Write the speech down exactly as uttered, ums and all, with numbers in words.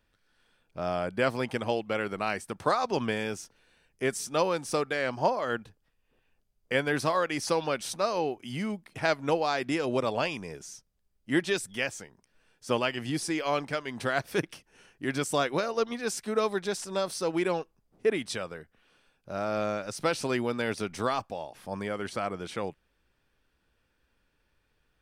Uh, definitely can hold better than ice. The problem is it's snowing so damn hard, and there's already so much snow, you have no idea what a lane is. You're just guessing. So, like, if you see oncoming traffic, you're just like, well, let me just scoot over just enough so we don't hit each other, uh, especially when there's a drop-off on the other side of the shoulder.